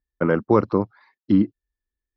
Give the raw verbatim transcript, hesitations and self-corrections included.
en el puerto y